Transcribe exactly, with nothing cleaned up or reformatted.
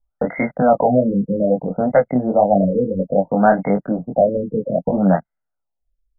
Existe una común en la locución de actividad ganadera, trashumante, principalmente caprina.